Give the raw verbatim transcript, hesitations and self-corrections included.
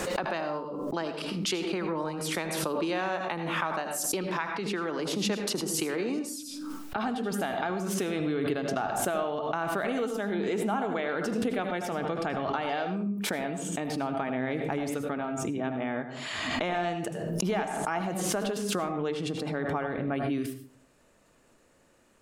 about like J K Rowling's transphobia and how that's impacted your relationship to the series? A hundred percent. I was assuming we would get into that. So uh, for any listener who is not aware or didn't pick up based on my book title, I am trans and non-binary. I use the pronouns E M, air. And yes, I had such a strong relationship to Harry Potter in my youth.